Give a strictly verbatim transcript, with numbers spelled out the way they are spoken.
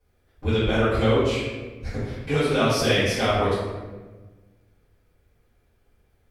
with a better coach. Goes without saying, Scott Brooks